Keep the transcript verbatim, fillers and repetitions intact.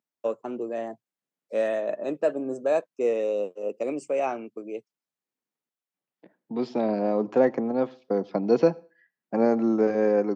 الحمد لله يعني. آه، انت بالنسبه لك آه، كلمني شويه عن كليتك. بص انا قلت لك ان انا في في هندسه. انا ال-